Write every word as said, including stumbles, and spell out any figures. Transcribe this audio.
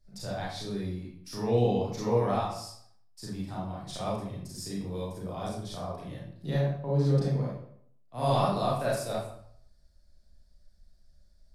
to actually draw draw us to become like a child again, to see the world through the eyes of a child again. Yeah. What was your takeaway? Oh, I love that stuff.